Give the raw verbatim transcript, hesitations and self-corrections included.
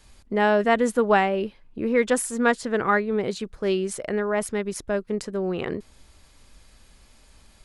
No, that is the way. You hear just as much of an argument as you please, and the rest may be spoken to the wind.